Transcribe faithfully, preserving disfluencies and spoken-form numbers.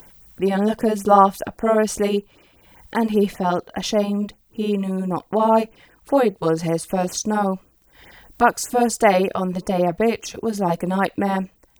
The onlookers laughed uproariously, and he felt ashamed, he knew not why, for it was his first snow. Buck's first day on the day a bitch was like a nightmare.